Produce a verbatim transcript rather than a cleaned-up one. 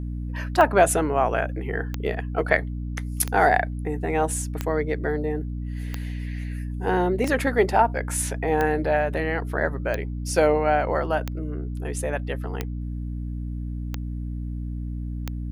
Talk about some of all that in here. Yeah. Okay. All right. Anything else before we get burned in? Um, these are triggering topics, and uh, they're not for everybody. So, uh, or let, mm, let me say that differently.